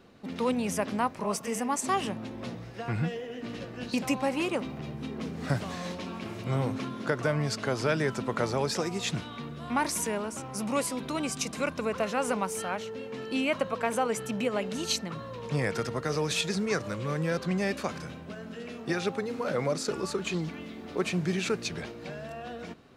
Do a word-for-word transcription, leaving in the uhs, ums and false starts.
У Тони из окна просто из-за массажа? Угу. И ты поверил? Ха. Ну, когда мне сказали, это показалось логичным. Марселос сбросил Тони с четвертого этажа за массаж. И это показалось тебе логичным? Нет, это показалось чрезмерным, но не отменяет факта. Я же понимаю, Марселос очень, очень бережет тебя.